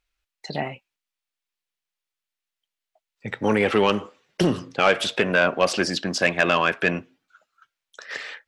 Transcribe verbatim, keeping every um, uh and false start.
today. Good morning, everyone. I've just been, uh, whilst Lizzie's been saying hello, I've been